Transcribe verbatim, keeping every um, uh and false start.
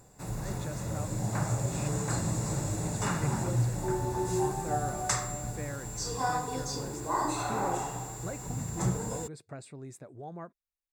I just felt extremely filtered. Author of Fairies, he wrote, like going through the bogus press release that Walmart